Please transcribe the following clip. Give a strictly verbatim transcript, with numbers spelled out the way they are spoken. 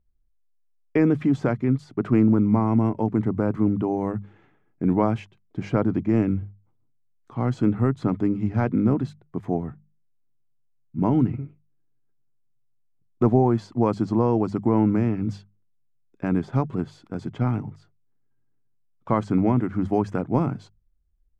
In the few seconds between when Mama opened her bedroom door and rushed to shut it again, Carson heard something he hadn't noticed before. Moaning. The voice was as low as a grown man's and as helpless as a child's. Carson wondered whose voice that was.